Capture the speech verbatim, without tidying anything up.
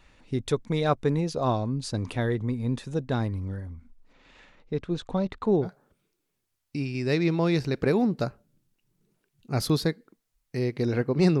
He took me up in his arms and carried me into the dining room. It was quite cool. Y David Moyes le pregunta a Zuzek, eh, que le recomienda